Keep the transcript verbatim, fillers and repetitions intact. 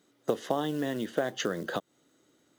The fine manufacturing company